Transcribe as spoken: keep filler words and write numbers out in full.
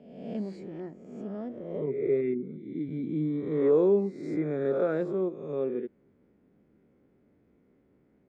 emocionante, ¿sí, no? Ok, y, y, y yo, si me meto a eso, me volveré